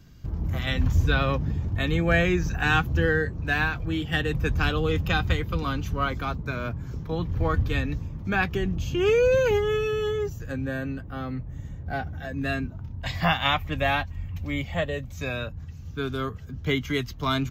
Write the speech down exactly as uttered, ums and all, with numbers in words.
And so anyways, after that we headed to Tidal Wave Cafe for lunch, where I got the pulled pork and mac and cheese. And then um uh, and then after that we headed to the, the Patriots Plunge.